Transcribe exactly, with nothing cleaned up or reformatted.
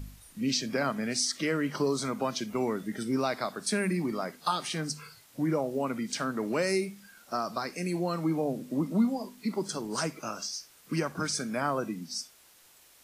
niching down, man. It's scary closing a bunch of doors because we like opportunity, we like options. We don't want to be turned away uh, by anyone. We want we, we want people to like us. We are personalities.